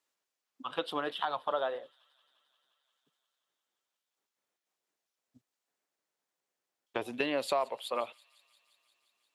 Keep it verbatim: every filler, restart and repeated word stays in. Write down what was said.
ما خدش ما لقيتش حاجه اتفرج عليها. كانت الدنيا صعبه بصراحه.